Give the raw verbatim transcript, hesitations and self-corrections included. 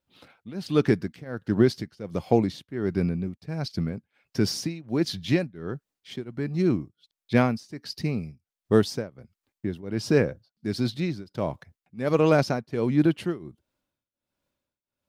Let's look at the characteristics of the Holy Spirit in the New Testament to see which gender should have been used. John sixteen, verse seven. Here's what it says. This is Jesus talking. Nevertheless, I tell you the truth.